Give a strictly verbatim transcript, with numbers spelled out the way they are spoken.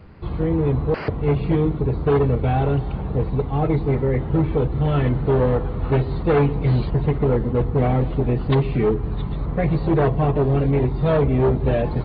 Extremely important issue for the state of Nevada. This is obviously a very crucial time for this state, in particular with regards to this issue. Frankie Sudol Papa wanted me to tell you that